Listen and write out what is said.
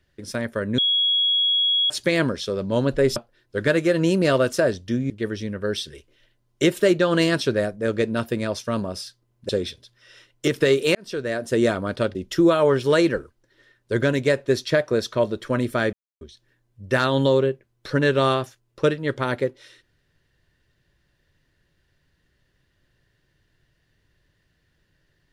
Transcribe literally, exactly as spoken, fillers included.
sign for a new spammer. So the moment they, they're going to get an email that says, do you Givers University? If they don't answer that, they'll get nothing else from us. If they answer that and say, yeah, I'm going to talk to you, two hours later, they're going to get this checklist called the twenty-five U's. Download it, print it off, put it in your pocket.